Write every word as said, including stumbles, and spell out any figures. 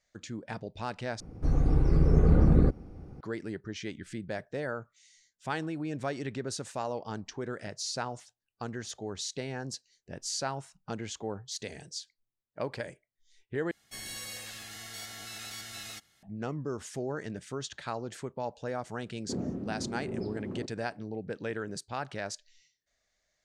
to Apple Podcasts. Greatly appreciate your feedback there. Finally, we invite you to give us a follow on Twitter at South underscore stands. That's South underscore stands. Okay, here we go. Number four in the first college football playoff rankings last night, and we're going to get to that in a little bit later in this podcast.